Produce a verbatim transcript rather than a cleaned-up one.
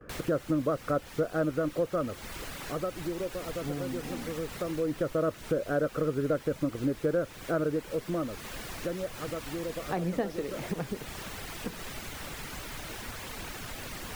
партиясының бас хатшысы Әміржан Қосанов, Азат Европа Азаттық радиосының Қырғызстан бойынша сарапшысы әрі қырғыз редакциясының қызметкері Әмірбек Османов және Азат Европа